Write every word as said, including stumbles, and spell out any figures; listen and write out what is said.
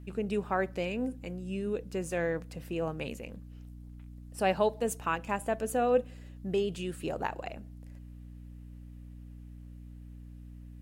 You can do hard things, and you deserve to feel amazing. So I hope this podcast episode made you feel that way.